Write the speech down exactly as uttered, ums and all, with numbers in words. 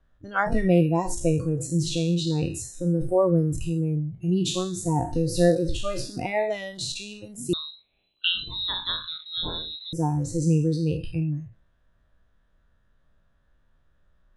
Then Arthur made vast banquets and strange knights from the four winds came in, and each one sat, though served with choice from air, land, stream, and sea. His eyes his neighbors make and